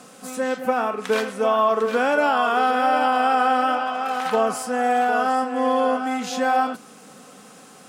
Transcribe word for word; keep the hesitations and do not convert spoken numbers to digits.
سپر بزار برم واسه عمو میشم